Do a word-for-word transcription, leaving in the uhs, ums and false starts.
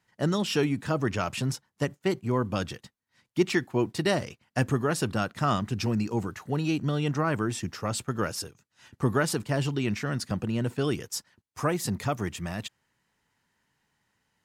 and they'll show you coverage options that fit your budget. Get your quote today at Progressive dot com to join the over twenty-eight million drivers who trust Progressive. Progressive Casualty Insurance Company and Affiliates. Price and coverage match.